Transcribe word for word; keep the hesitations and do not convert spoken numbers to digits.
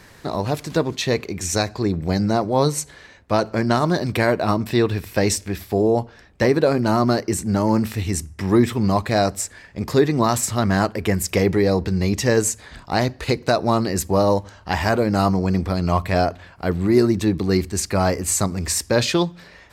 I'll have to double check exactly when that was, but Onama and Garrett Armfield have faced before. David Onama is known for his brutal knockouts, including last time out against Gabriel Benitez. I picked that one as well. I had Onama winning by knockout. I really do believe this guy is something special.